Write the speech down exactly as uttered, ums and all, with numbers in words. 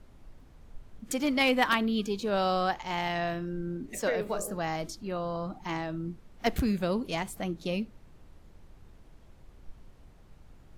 Didn't know that I needed your um, sort of, what's the word? Your um, approval. Yes, thank you.